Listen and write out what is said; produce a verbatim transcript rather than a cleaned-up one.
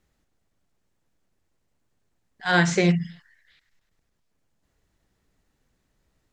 Ah, sí.